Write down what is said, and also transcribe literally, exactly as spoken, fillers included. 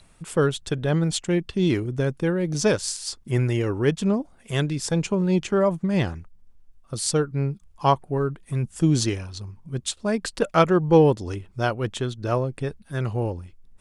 First, to demonstrate to you that there exists, in the original and essential nature of man, a certain awkward enthusiasm which likes to utter boldly that which is delicate and holy.